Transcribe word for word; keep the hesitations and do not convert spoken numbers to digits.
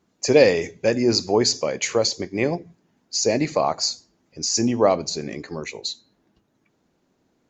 Today, Betty is voiced by Tress MacNeille, Sandy Fox, and Cindy Robinson in commercials.